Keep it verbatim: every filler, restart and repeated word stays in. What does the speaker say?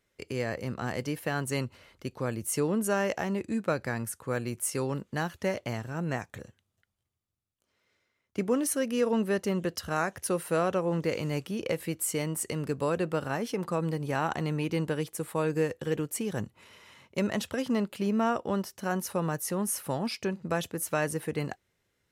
er im A R D-Fernsehen, die Koalition sei eine Übergangskoalition nach der Ära Merkel. Die Bundesregierung wird den Betrag zur Förderung der Energieeffizienz im Gebäudebereich im kommenden Jahr einem Medienbericht zufolge reduzieren. Im entsprechenden Klima- und Transformationsfonds stünden beispielsweise für den